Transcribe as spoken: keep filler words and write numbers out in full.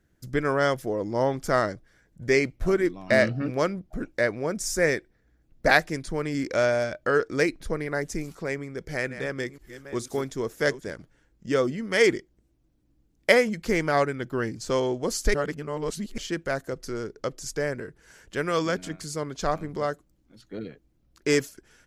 It's been around for a long time. They put it at mm-hmm. one at one cent back in twenty uh er, late twenty nineteen, claiming the pandemic was going to affect them. Yo, you made it, and you came out in the green. So what's taking you know let's get shit back up to up to standard. General Electric yeah. is on the chopping block. That's good. If